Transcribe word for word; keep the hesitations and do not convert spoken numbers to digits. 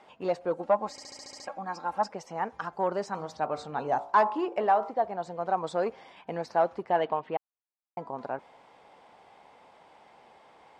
y les preocupa pues unas gafas que sean acordes a nuestra personalidad. Aquí, en la óptica que nos encontramos hoy, en nuestra óptica de confianza, encontrar